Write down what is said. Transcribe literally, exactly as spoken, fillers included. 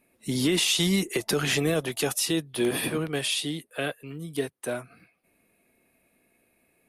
Yeichi est originaire du quartier de Furumachi à Niigata.